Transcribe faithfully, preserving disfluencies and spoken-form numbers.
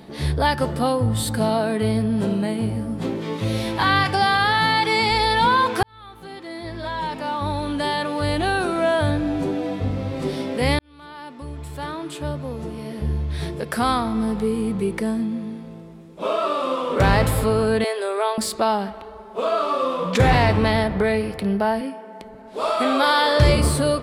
like a postcard in the mail. I glide in all confident like I own that winter run. Then my boot found trouble, yeah, the comedy begun. Whoa. Right foot in the wrong spot. Whoa. Drag, mat, break and bite. Whoa. And my lace hook